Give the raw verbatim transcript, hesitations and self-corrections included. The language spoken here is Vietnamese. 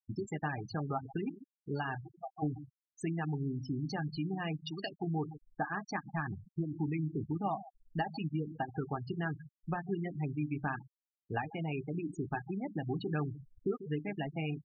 Chiếc xe tải trong đoạn clip là Hùng, sinh năm một nghìn chín trăm chín mươi hai, trú tại khu một, xã Trạm Thản, huyện Phú Ninh, tỉnh Phú Thọ, đã trình diện tại cơ quan chức năng và thừa nhận hành vi vi phạm. Lái xe này sẽ bị xử phạt ít nhất là bốn triệu đồng, tước giấy phép lái xe